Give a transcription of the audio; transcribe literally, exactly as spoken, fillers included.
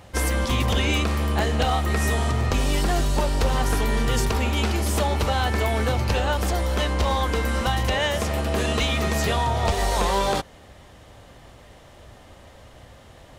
Ceux qui brillent à l'horizon, ils ne voient pas son esprit qui s'en va dans leur cœur, se répand le malaise de l'illusion.